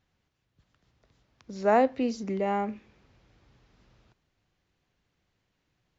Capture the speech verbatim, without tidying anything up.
запись для